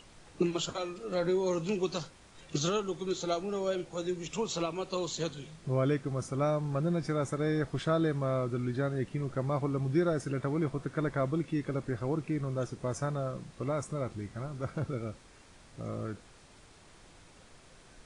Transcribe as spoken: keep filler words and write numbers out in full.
مشال رادیو اوردونکو ته زړه لکم سلامونه وایم خو دې ټول سلامت او صحت وي. وعلیکم السلام. مننه چې را سره خوشاله ما عبدالله جان یقینو کما خو مدیر اصل ټولې خو ته کله کابل کې کله پیښور کې نو داسې پاسانه پلاس نه راتلی کنه دا